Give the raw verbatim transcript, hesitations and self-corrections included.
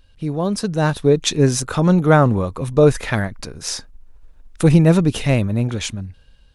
He wanted that which is the common groundwork of both characters, for he never became an Englishman.